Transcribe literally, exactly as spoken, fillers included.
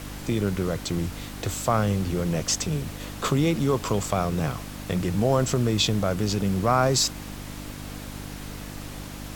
Theater directory to find your next team. Create your profile now and get more information by visiting Rise